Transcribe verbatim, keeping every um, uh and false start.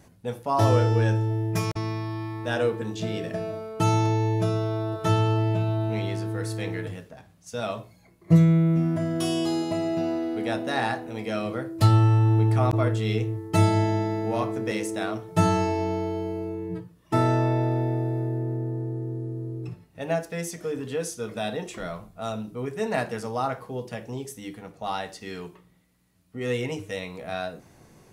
then follow it with that open G there. I'm going to use the first finger to hit that. So, we got that, then we go over, we comp our G, walk the bass down, and that's basically the gist of that intro. Um, but within that, there's a lot of cool techniques that you can apply to really anything. Uh,